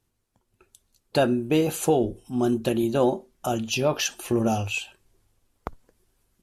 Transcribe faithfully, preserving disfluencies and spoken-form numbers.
També fou mantenidor als Jocs Florals.